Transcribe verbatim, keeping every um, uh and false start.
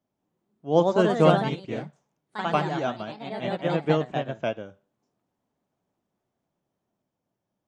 Walter John Napier, Fandi Ahmad, and Annabel Pennefather.